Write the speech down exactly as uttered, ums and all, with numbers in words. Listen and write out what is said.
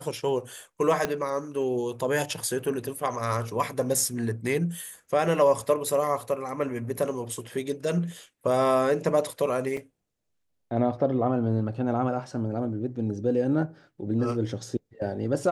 اخر شهور. كل واحد بيبقى عنده طبيعه شخصيته اللي تنفع مع واحده بس من الاثنين. فانا لو اختار بصراحه اختار العمل من البيت، انا مبسوط فيه جدا. فانت بقى تختار انهي؟ انا اختار العمل من مكان العمل احسن من العمل بالبيت بالنسبه لي انا وبالنسبه اه. لشخصيتي يعني. بس